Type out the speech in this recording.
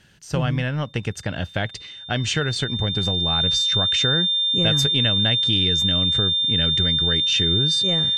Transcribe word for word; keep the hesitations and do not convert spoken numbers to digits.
So, mm-hmm. I mean, I don't think it's going to affect. I'm sure at a certain point there's a lot of structure. Yeah. That's, you know, Nike is known for, you know, doing great shoes. Yeah.